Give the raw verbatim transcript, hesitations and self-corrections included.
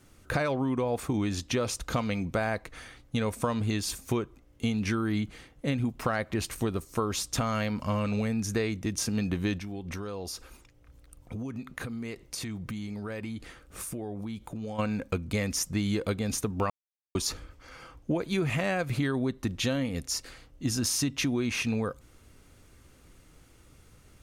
Kyle Rudolph, who is just coming back, you know, from his foot injury and who practiced for the first time on Wednesday, did some individual drills, wouldn't commit to being ready for week one against the against the Broncos. What you have here with the Giants is a situation where